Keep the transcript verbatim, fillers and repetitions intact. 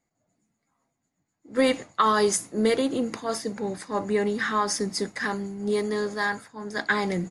Reef ice made it impossible for building houses to come near than from the island.